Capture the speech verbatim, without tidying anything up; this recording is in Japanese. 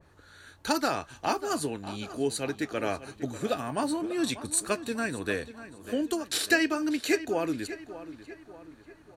ただ Amazon に移行されてから僕普段 Amazon Music 使ってないので本当は聞きたい番組結構あるんです。